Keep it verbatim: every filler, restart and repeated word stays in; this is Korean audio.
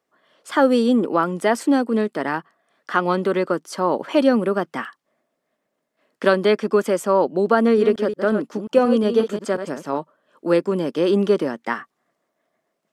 사위인 왕자 순화군을 따라 강원도를 거쳐 회령으로 갔다. 그런데 그곳에서 모반을 일으켰던 국경인에게 붙잡혀서 왜군에게 인계되었다.